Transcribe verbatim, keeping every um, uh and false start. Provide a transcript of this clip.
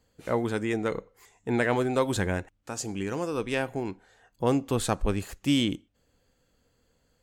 άκουσα τι είναι να κάνω ότι το άκουσα καν. Τα συμπληρώματα τα οποία έχουν όντως αποδειχτεί